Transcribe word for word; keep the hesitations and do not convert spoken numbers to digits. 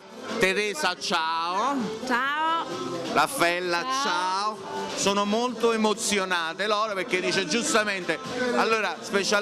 Teresa, ciao. Ciao. Raffaella, ciao. ciao. Sono molto emozionate loro perché dice giustamente, allora specialmente